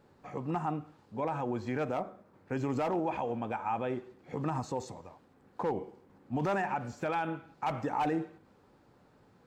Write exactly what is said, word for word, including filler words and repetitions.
xubnahan golaha wasiirada ra'iisul wasaaruhu waxa uu magacaabay xubnaha soo socda kow mudane Cabdisalaan Cabdi Cali